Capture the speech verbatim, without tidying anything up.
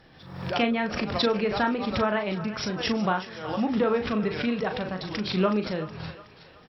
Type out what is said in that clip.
Kenyans Kipchoge, Sami Kitwara and Dickson Chumba moved away from the field after thirty-two kilometers.